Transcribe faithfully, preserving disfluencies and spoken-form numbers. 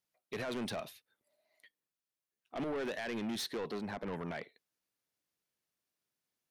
It has been tough. I'm aware that adding a new skill doesn't happen overnight.